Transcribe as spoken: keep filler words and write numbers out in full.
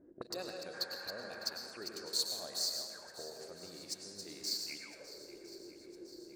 The delicate aromatic fruit or spice, or from the East Indies.